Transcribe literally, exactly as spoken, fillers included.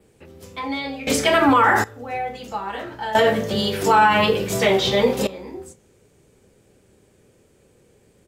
And then you're just gonna mark where the bottom of the fly extension is.